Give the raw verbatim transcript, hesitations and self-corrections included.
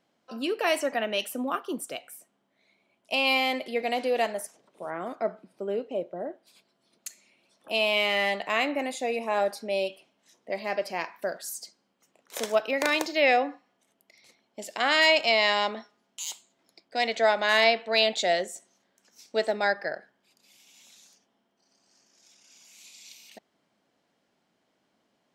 you guys are going to make some walking sticks. And you're going to do it on this brown or blue paper. And I'm going to show you how to make their habitat first. So what you're going to do is I am going to draw my branches with a marker.